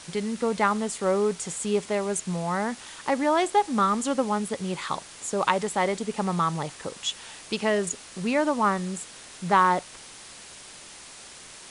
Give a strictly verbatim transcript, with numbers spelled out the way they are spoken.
didn't go down this road to see if there was more, I realized that moms are the ones that need help. So I decided to become a mom life coach because we are the ones that